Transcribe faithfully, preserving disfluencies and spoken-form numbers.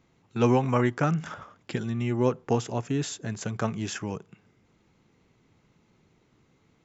Lorong Marican, Killiney Road Post Office and Sengkang East Road